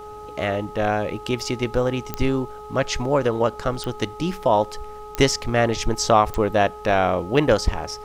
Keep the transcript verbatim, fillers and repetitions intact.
and uh, it gives you the ability to do much more than what comes with the default disk management software that uh, Windows has.